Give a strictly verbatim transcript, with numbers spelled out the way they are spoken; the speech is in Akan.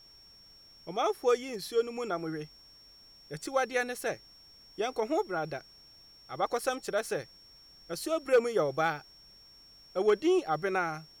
Ɔmanfoɔ yi nsuo no mu nam we. Akyiwadeɛ ne sɛ, yɛnkɔ ho brada. Abakɔsɛm kyerɛ sɛ, asuoberɛ mu yɛ ɔbaa. Ɛwɔ din Abena.